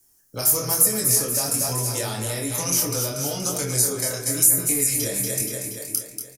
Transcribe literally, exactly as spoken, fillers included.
La formazione di soldati colombiani è riconosciuta dal mondo per le sue caratteristiche esigenti.